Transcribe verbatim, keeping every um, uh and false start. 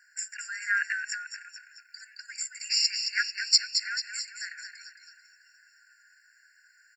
con due strisce bianche accennate separate.